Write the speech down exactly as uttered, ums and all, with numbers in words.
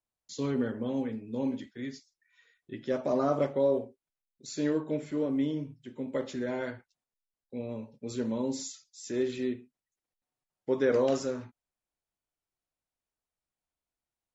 Abençoe meu irmão em nome de Cristo e que a palavra a qual o Senhor confiou a mim de compartilhar com os irmãos seja poderosa